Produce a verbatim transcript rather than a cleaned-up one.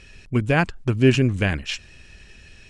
With that, the vision vanished.